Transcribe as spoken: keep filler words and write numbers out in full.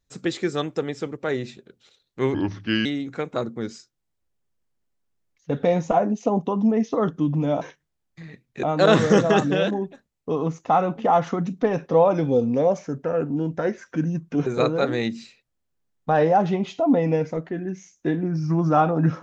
pesquisando também sobre o país. Eu Eu fiquei. fiquei encantado com isso. Você pensar, eles são todos meio sortudos, né? A Noruega lá mesmo, o- os caras, o que achou de petróleo, mano, nossa, tá, não tá escrito. Exatamente. Mas aí a gente também, né? Só que eles, eles usaram de